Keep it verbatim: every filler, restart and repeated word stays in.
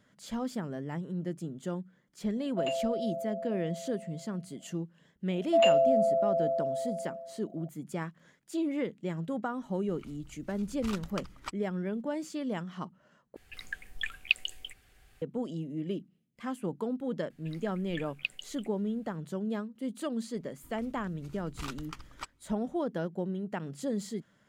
敲响了蓝营的警钟。前立委邱毅在个人社群上指出，美丽岛电子报的董事长是吴子嘉，近日两度帮侯友宜举办见面会，两人关系良好，也不遗余力。他所公布的民调内容是国民党中央最重视的三大民调之一，从获得国民党正式